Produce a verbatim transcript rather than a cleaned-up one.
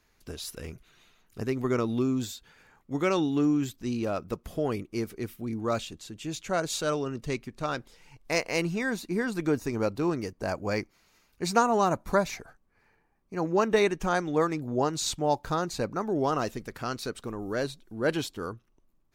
this thing. I think we're going to lose we're going to lose the uh, the point if if we rush it. So just try to settle in and take your time. And, and here's here's the good thing about doing it that way. There's not a lot of pressure. You know, one day at a time, learning one small concept. Number one, I think the concept's going to res- register